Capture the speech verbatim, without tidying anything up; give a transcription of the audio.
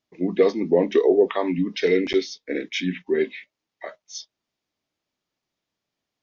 Who doesn't want to overcome new challenges and achieve great heights?